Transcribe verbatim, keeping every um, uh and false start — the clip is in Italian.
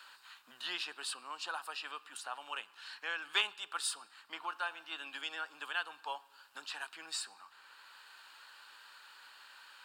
dieci persone, non ce la facevo più, stavo morendo. Erano venti persone, mi guardavo indietro, indovinate un po', non c'era più nessuno.